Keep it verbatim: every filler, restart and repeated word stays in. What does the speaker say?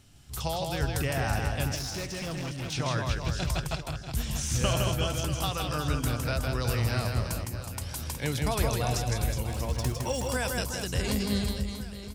call their dad and stick him with the charger. So that's not an urban myth. That really happened. And it was probably a last minute when we called too. Oh crap, that's the day.